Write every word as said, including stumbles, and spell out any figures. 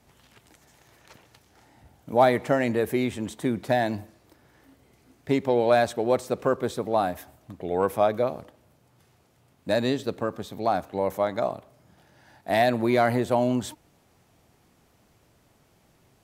While you're turning to Ephesians two ten, people will ask, well, what's the purpose of life? Glorify God. That is the purpose of life, glorify God. And we are His own